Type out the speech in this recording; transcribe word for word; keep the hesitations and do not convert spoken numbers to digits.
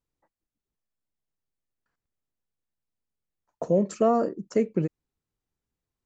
Kontra tek bir